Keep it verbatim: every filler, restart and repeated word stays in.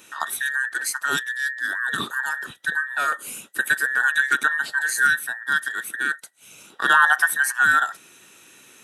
حرفيا هذا اسمها جديد من الخروج تتبنى فكرة إن أدلة مش رزق في بداية الألفينات. وده على طفل صغير